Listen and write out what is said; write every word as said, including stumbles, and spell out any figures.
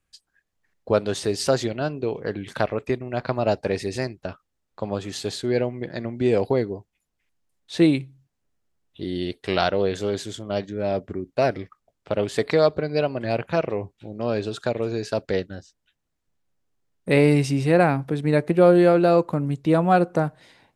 Cuando esté estacionando, el carro tiene una cámara trescientos sesenta, como si usted estuviera un vi- en un videojuego. Sí, Y claro, eso, eso es una ayuda brutal. Para usted que va a aprender a manejar carro, uno de esos carros es apenas. eh, sí será. Pues mira que yo había hablado con mi tía Marta